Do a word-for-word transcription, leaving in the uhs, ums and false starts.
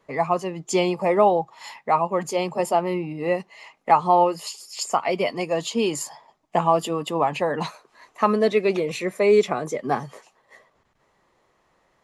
然后再煎一块肉，然后或者煎一块三文鱼，然后撒一点那个 cheese， 然后就就完事儿了。他们的这个饮食非常简单。